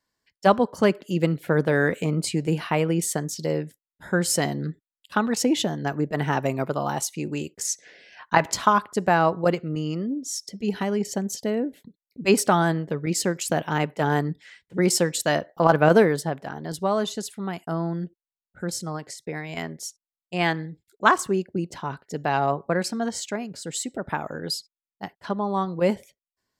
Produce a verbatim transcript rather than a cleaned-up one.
Double click even further into the highly sensitive person conversation that we've been having over the last few weeks. I've talked about what it means to be highly sensitive based on the research that I've done, the research that a lot of others have done, as well as just from my own personal experience. And last week we talked about what are some of the strengths or superpowers that come along with